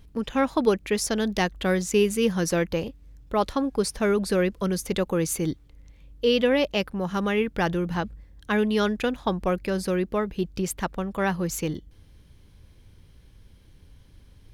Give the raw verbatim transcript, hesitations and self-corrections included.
ওঠৰ শ বত্ৰিছ চনত ডাক্টৰ জে জে হজৰ্টে প্ৰথম কুষ্ঠৰোগ জৰীপ অনুষ্ঠিত কৰিছিল, এইদৰে এক মহামাৰীৰ প্ৰাদুৰ্ভাৱ আৰু নিয়ন্ত্ৰণ সম্পৰ্কীয় জৰীপৰ ভিত্তি স্থাপন কৰা হৈছিল।